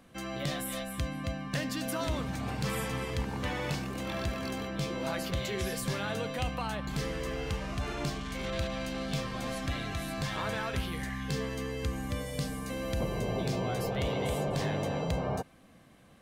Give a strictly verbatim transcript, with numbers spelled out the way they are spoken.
Yes. Engine tone. I can do this. When I look up, I I'm out of here.